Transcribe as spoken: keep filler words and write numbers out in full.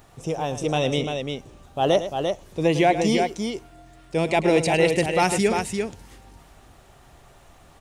encima de mí, de mí. ¿Vale? ¿Vale? Entonces yo aquí, yo aquí tengo que aprovechar este espacio